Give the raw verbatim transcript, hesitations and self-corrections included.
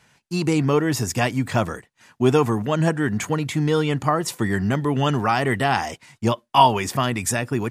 eBay Motors has got you covered. With over one hundred twenty-two million parts for your number one ride or die, you'll always find exactly what